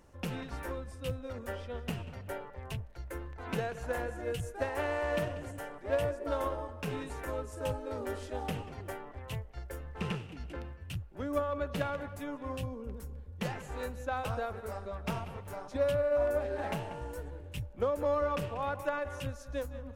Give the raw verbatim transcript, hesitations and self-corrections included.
peaceful solution. Just as it stands, there's no peaceful solution. We want majority rule, yes, in South Africa. Yeah. No more apartheid system.